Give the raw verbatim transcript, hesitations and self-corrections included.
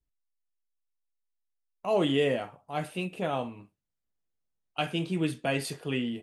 Oh yeah, I think um I think he was basically